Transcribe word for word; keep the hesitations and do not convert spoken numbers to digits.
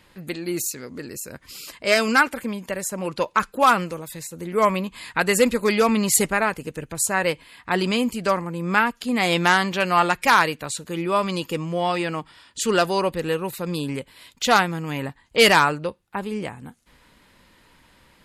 Bellissimo, bellissimo. E un'altra che mi interessa molto: a quando la festa degli uomini? Ad esempio quegli uomini separati che per passare alimenti dormono in macchina e mangiano alla Caritas, o quegli uomini che muoiono sul lavoro per le loro famiglie. Ciao Emanuela. Eraldo, Avigliana.